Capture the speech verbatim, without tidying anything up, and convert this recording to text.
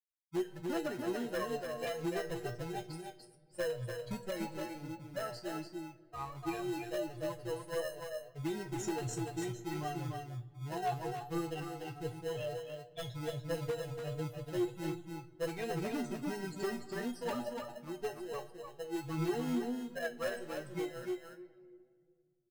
That resident here